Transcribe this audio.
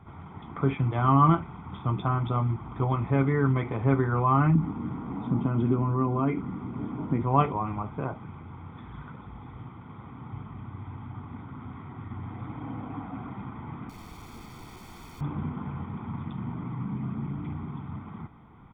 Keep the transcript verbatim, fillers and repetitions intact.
pushing down on it. Sometimes I'm going heavier and make a heavier line. Sometimes I'm going real light, make a light line like that.